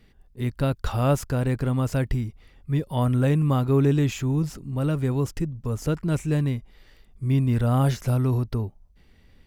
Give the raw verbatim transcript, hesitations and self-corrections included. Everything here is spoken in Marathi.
एका खास कार्यक्रमासाठी मी ऑनलाइन मागवलेले शूज मला व्यवस्थित बसत नसल्याने मी निराश झालो होतो.